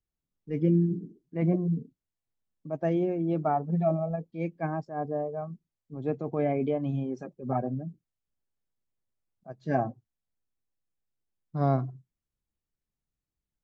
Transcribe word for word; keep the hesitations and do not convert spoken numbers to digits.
लेकिन लेकिन बताइए, ये बारबी डॉल वाला केक कहाँ से आ जाएगा? मुझे तो कोई आइडिया नहीं है ये सब के बारे में। अच्छा। हाँ।